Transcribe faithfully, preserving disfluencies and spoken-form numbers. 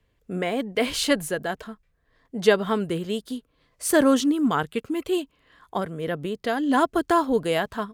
میں دہشت زدہ تھا جب ہم دہلی کی سروجنی مارکیٹ میں تھے اور میرا بیٹا لاپتہ ہو گیا تھا۔